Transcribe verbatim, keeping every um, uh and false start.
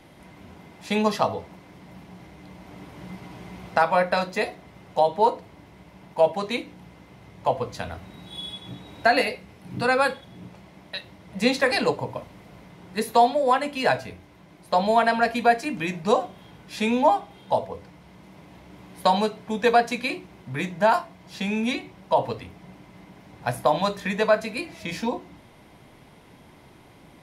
সিংহ শাবক। তারপর একটা হচ্ছে কপোত, কপতি, কপোতছানা। তাহলে তোরা এবার জিনিসটাকে লক্ষ্য কর যে স্তম্ভ ওয়ানে কি আছে। স্তম্ভ ওয়ানে আমরা কি পাচ্ছি? বৃদ্ধ, সিংহ, কপোত। স্তম্ভ টুতে পাচ্ছি কি? বৃদ্ধা, সিংহী, কপতি। আর স্তম্ভ থ্রিতে পাচ্ছি কি? শিশু,